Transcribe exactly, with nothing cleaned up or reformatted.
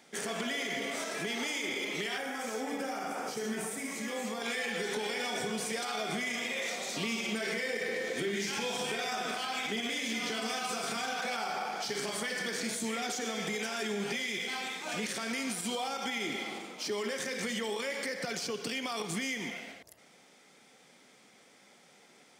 מחבלים, ממי? מאיימן עודה שמסית יום וליל וקורא לאוכלוסייה הערבית להתנגד ולשפוך דם? ממי? מג'מאל זחאלקה שחפץ בחיסולה של המדינה היהודית? מחנין זועבי שהולכת ויורקת על שוטרים ערבים?